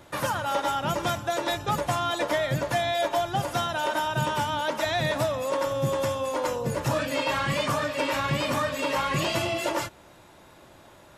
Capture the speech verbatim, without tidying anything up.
सारा रारा मदन गोपाल खेलते बोलो सारा रारा जय हो। होली आई होली आई होली आई।